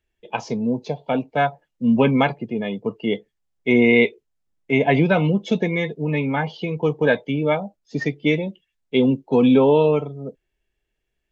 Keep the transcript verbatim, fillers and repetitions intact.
hace mucha falta un buen marketing ahí, porque eh, eh, ayuda mucho tener una imagen corporativa, si se quiere, eh, un color